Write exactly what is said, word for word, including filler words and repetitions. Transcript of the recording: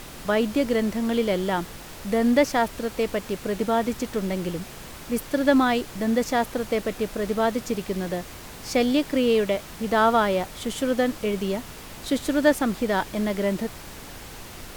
വൈദ്യഗ്രന്ഥങ്ങളിലെല്ലാം ദന്തശാസ്ത്രത്തെപ്പറ്റി പ്രതിപാദിച്ചിട്ടുണ്ടെങ്കിലും വിസ്തൃതമായി ദന്തശാസ്ത്രത്തെപ്പറ്റി പ്രതിപാദിച്ചിരിക്കുന്നത് ശല്യക്രിയയുടെ പിതാവായ ശുശ്രുതൻ എഴുതിയ ശുശ്രുതസംഹിത എന്ന ഗ്രന്ഥ